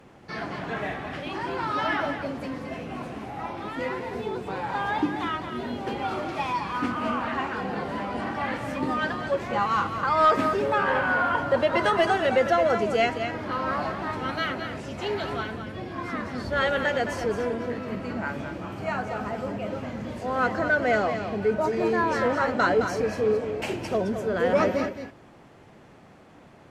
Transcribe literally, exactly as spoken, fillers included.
条啊，好恶心啊！别别动别动，你们别撞我，姐姐。好啊，玩嘛，使劲的玩。是啊，要不然大家吃的地盘嘛。最好小孩不给动。哇，看到没有？肯德基吃汉堡又吃出虫子来了。